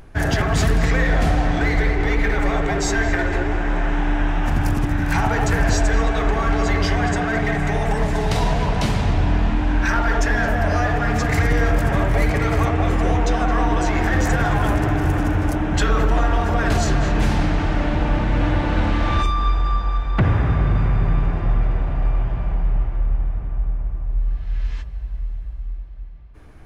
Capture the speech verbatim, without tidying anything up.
Johnson clear, leaving Beacon of Hope in second. Habitat still on the bridle as he tries to make it four on four. Habitat five lanes clear, while Beacon of Hope a four-time roll as he heads down to the final fence.